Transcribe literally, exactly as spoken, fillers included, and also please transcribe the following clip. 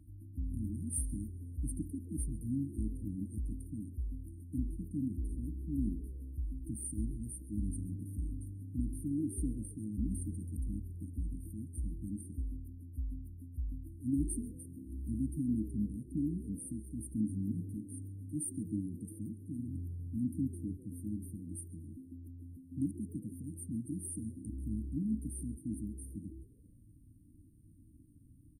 The last step is to put this view icon at the top and click on the top link to save this photos on the page. Make sure you see this little message at the top that by default tap insert. And that's it. Every time you come back here and search listings and metrics, this will be your default tab and you can click the field service tab. Note that the defaults we just set apply only to search results for the